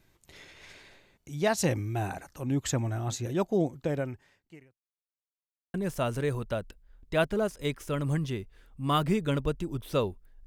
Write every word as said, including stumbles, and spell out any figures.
Jäsenmäärät on yksi semmoinen asia. Joku teidän kirjoittaa साजरे होतात. त्यातलाच एक सण म्हणजे माघी गणपती उत्सव.